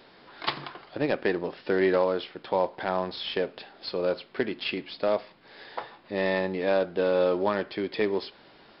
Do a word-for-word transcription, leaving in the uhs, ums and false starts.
I think I paid about thirty dollars for twelve pounds shipped, so that's pretty cheap stuff. And you add uh, one or two tablespoons